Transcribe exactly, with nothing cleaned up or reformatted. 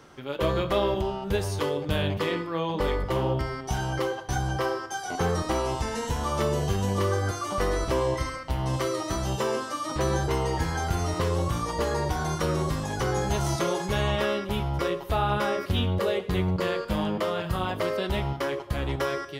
Give a dog a bone, this old man came rolling home. This old man, he played five, he played knick-knack on my hive with a knick-knack, paddywhack,